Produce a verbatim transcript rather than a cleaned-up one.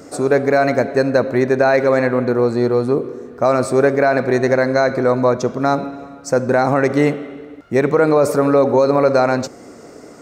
సూర్యగ్రహానికి అత్యంత ప్రీతిదాయకమైనటువంటి రోజు ఈరోజు. కావున సూర్యగ్రహాన్ని ప్రీతికరంగా కిలోంబావు చొప్పున సద్బ్రాహ్మణుడికి ఎరుపు రంగు వస్త్రంలో గోధుమల దానం